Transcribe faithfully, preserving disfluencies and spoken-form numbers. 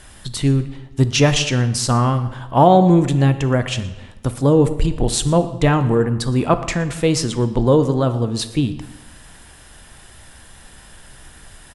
The gesture and song all moved in that direction. The flow of people smote downward until the upturned faces were below the level of his feet.